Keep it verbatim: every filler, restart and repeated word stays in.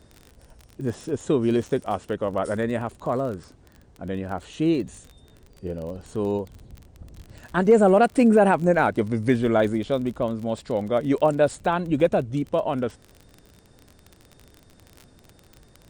this surrealistic aspect of art. And then you have colors, and then you have shades, you know. So, and there's a lot of things that happen in art. Your visualization becomes more stronger. You understand, you get a deeper understanding